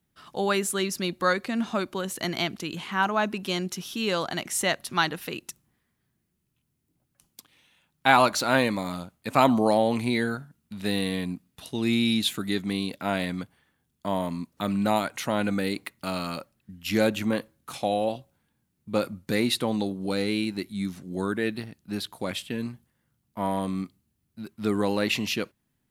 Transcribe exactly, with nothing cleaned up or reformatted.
always leaves me broken, hopeless, and empty. How do I begin to heal and accept my defeat? Alex, I am, uh, if I'm wrong here, then please forgive me. I am, um, I'm not trying to make a judgment call, but based on the way that you've worded this question, um, th- the relationship